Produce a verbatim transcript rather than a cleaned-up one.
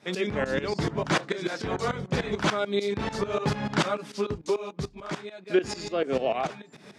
And you know she don't give a fuck, cause that's your birthday. Find me in the club, bottle full of bub. Look, mommy, I got this is like a lot.